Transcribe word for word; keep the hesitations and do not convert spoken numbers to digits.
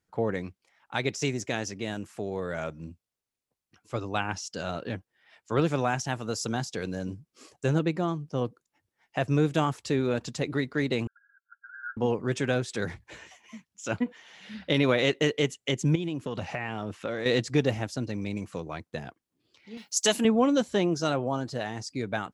recording, I get to see these guys again for um, for the last uh, for really for the last half of the semester, and then then they'll be gone. They'll have moved off to uh, to take Greek reading. Richard Oster. So anyway, it, it, it's it's meaningful to have, or it's good to have something meaningful like that. Yeah. Stephanie, one of the things that I wanted to ask you about